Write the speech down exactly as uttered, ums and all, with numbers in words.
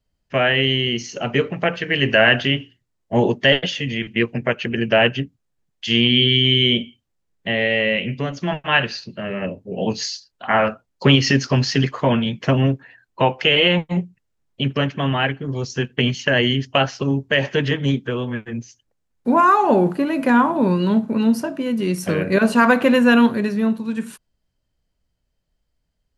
faz a biocompatibilidade, o, o teste de biocompatibilidade de é, implantes mamários, ah, os ah, conhecidos como silicone. Então, qualquer implante mamário que você pense aí passou perto de mim, pelo menos. Uau, que legal! Não, não sabia disso. É, Eu achava que eles eram, eles vinham tudo de